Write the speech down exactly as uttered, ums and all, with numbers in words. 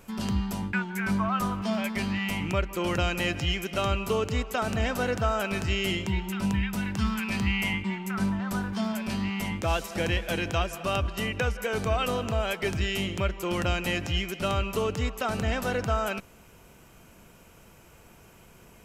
मरतोड़ा ने जीवदान दो जीता ने वरदान जी। दास करे अरदास बाप जी डसकर गाड़ो नाग जी। मरतोड़ा ने जीवदान दो जीता ने वरदान।